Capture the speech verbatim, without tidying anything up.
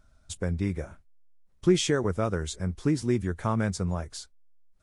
Spendiga. Please share with others and please leave your comments and likes.